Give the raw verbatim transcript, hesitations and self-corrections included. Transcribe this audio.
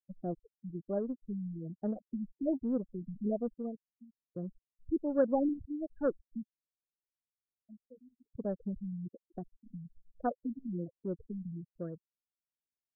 myself to be bloated and and that she was so beautiful that never felt so people would run into her coat and so put our company expectantly, quite eager to appear in the story.